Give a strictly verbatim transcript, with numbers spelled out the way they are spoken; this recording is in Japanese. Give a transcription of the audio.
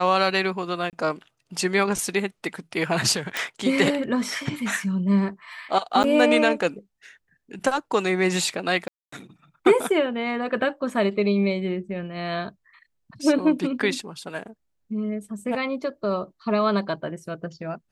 触られるほどなんか寿命がすり減ってくっていう話を聞いて、えー、らしいですよね。あ、あんなになんえか抱っこのイメージしかないから、ー、ですよね。なんか抱っこされてるイメージですよね。そう、びっくりしましたね。えーさすがにちょっと払わなかったです、私は。